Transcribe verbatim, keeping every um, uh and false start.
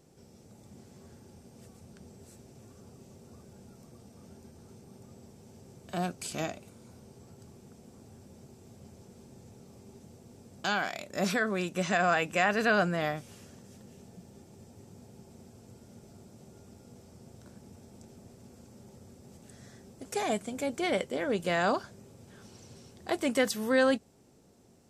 Okay. Alright, there we go. I got it on there. Okay, I think I did it. There we go. I think that's really